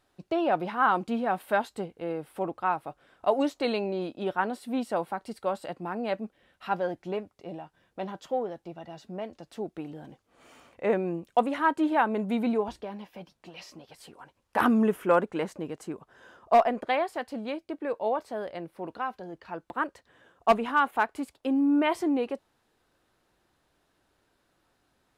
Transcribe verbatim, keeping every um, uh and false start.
idéer, vi har om de her første øh, fotografer. Og udstillingen i, i Randers viser jo faktisk også, at mange af dem har været glemt, eller man har troet, at det var deres mand, der tog billederne. Øhm, og vi har de her, men vi vil jo også gerne have fat i glasnegativerne. Gamle, flotte glasnegativer. Og Andreas atelier, det blev overtaget af en fotograf, der hed Karl Brandt, og vi har faktisk en masse negativer.